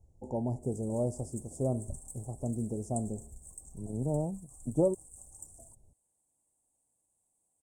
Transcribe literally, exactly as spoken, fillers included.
cómo es que llegó a esa situación. Es bastante interesante. Mira, yo